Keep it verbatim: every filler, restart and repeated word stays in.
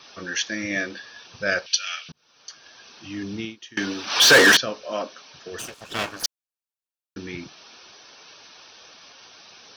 understand that uh, you need to set yourself up for success to meet